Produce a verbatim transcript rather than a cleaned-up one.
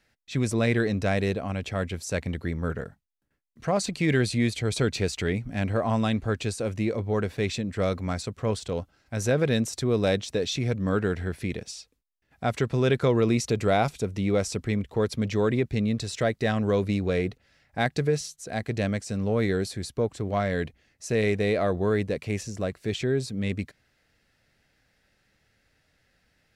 She was later indicted on a charge of second-degree murder. Prosecutors used her search history and her online purchase of the abortifacient drug misoprostol as evidence to allege that she had murdered her fetus. After Politico released a draft of the U S Supreme Court's majority opinion to strike down Roe v. Wade, activists, academics, and lawyers who spoke to Wired say they are worried that cases like Fisher's may be